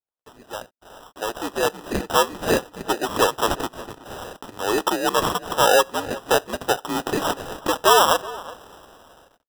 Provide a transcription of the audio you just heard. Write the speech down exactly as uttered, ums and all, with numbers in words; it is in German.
Häufig werden zehntausend Tests pro Region verlegt. Die neue Corona-Verordnung ist seit Mittwoch gültig. Bis dauerhaft